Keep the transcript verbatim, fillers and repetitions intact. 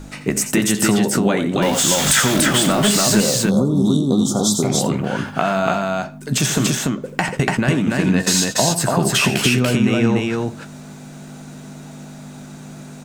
It's digital, digital weight, weight loss, loss tools. tools. Now, this, now, this is a really interesting one. Uh, just some just some epic names, names in this, in this article. article. Shaquille O'Neal,